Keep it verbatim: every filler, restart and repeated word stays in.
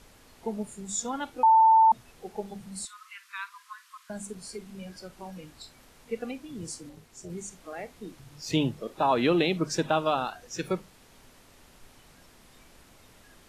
como funciona a produção ou como funciona o mercado, qual a importância dos segmentos atualmente. Porque também tem isso, né? Você reciclar é tudo. Sim, total. E eu lembro que você tava... Você foi...